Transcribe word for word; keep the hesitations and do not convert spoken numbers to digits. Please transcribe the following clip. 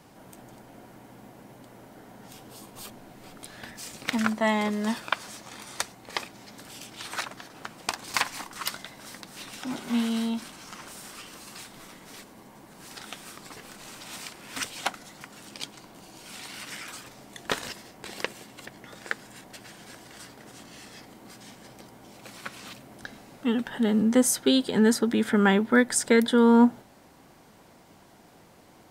And then let me I'm going to put in this week, and this will be for my work schedule.